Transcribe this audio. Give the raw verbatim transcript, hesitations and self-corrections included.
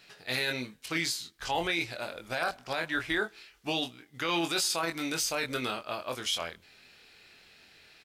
and please call me uh, that. Glad you're here. We'll go this side and this side and then the uh, other side.